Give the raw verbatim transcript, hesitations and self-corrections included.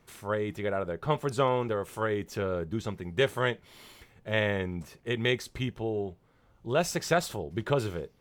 afraid to get out of their comfort zone. They're afraid to do something different. And it makes people less successful because of it.